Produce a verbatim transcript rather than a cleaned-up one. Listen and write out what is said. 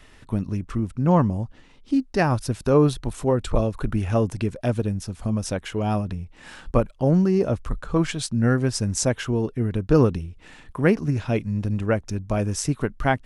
frequently proved normal, he doubts if those before twelve could be held to give evidence of homosexuality, but only of precocious nervous and sexual irritability, greatly heightened and directed by the secret practice